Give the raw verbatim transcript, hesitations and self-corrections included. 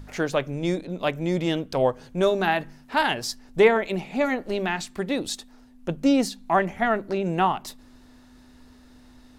structures like, nu like Nudient or Nomad has. They are inherently mass-produced, but these are inherently not.